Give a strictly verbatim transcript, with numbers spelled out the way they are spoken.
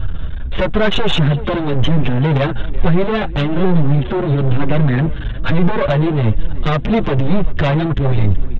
सतराशे शहात्तर मध्ये झालेल्या पहिल्या अँग्लो म्हैसूर युद्धादरम्यान हैदर अलीने आपली पदवी कायम ठेवली.